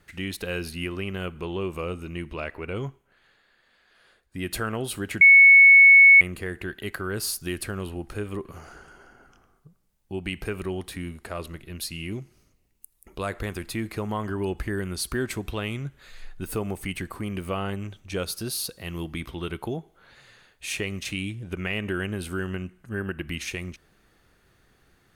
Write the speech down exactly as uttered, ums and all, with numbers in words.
introduced as Yelena Belova, the new Black Widow. The Eternals, Richard main character Icarus. The Eternals will pivotal will be pivotal to cosmic M C U. Black Panther two, Killmonger will appear in the spiritual plane. The film will feature Queen Divine Justice and will be political. Shang-Chi, the Mandarin, is rumored, rumored to be Shang-Chi.